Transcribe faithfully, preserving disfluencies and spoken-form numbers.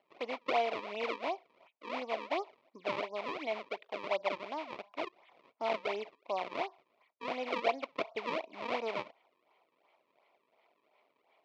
ಕುದಿತಾ ಇರೋ ನೀರಿಗೆ ಈ ಒಂದು ಬರಗನ್ನು ನೆನೆಪಿಟ್ಕೊಂಡಿರೋ ಬರಗನ್ನ ಹಾಕಿ ಬೇಯಿಸ್ಕೊಂಡು ನಾನಿಲ್ಲಿ ಒಂದು ಕಟ್ಟಿಗೆ ಮೂರು